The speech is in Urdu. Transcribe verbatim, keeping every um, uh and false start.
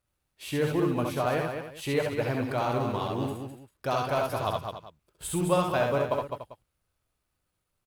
شیخ المشائخ شیخ رحمکار المعروف کاکا صاحب، صوبہ خیبر